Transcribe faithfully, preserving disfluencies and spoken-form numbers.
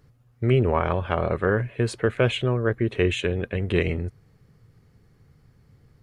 Meanwhile, however, his professional reputation and gains